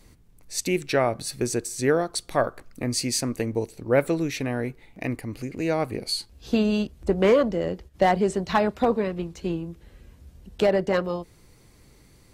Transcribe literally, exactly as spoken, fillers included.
Steve Jobs visits Xerox PARC and sees something both revolutionary and completely obvious. He demanded that his entire programming team get a demo.